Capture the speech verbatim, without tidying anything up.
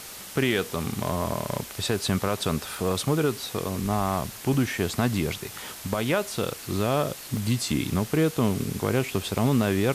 При этом пятьдесят семь процентов смотрят на будущее с надеждой, боятся за детей, но при этом говорят, что все равно, наверное,